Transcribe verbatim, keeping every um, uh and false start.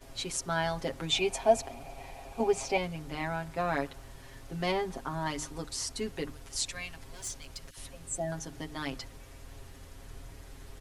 She smiled at Brigitte's husband, who was standing there on guard. The man's eyes looked stupid with the strain of listening to the faint sounds of the night.